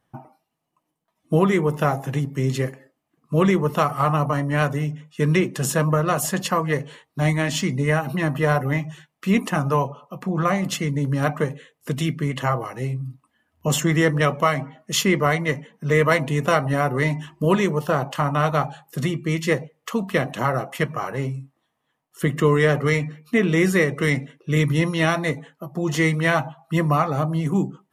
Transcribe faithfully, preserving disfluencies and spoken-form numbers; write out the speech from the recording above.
မိုးလေဝသသတိပေးချက်မိုးလေဝသအာဏာပိုင်များသည်ယနေ့ဒီဇင်ဘာလဆယ့်ခြောက်ရက်နိုင်ငံရှိနေရာအနှံ့ပြားတွင်ပြင်းထန်သောအပူလှိုင်းအခြေအနေများအတွက်သတိပေးထားပါသည်။ဩစတြေးလျမြောက်ပိုင်းအရှေ့ပိုင်းနဲ့အလယ်ပိုင်းဒေသများတွင်မိုးလေဝသဌာနကသတိပေးချက်ထုတ်ပြန်ထားတာဖြစ်ပါတယ်။ Victoria တွင်နှစ်လေးဆယ်အတွင်းလေပြင်းများနှင့်အပူချိန်များမြင့်မားလာမည်ဟု